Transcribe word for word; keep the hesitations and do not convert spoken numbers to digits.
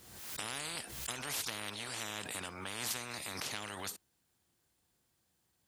I understand you had an amazing encounter with